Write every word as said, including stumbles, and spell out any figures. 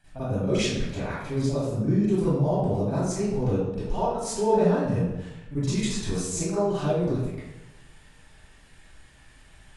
And the motion picture actor is one of the mood of the mob or the landscape or the department store behind him, reduced to a single hieroglyphic.